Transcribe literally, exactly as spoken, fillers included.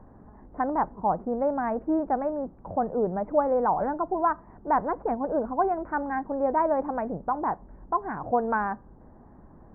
ฉันแบบขอทีมได้ไหมพี่จะไม่มีคนอื่นมาช่วยเลยหรอแล้วก็พูดว่าแบบนักเขียนคนอื่นเขาก็ยังทำงานคนเดียวได้เลยทำไมถึงต้องแบบต้องหาคนมา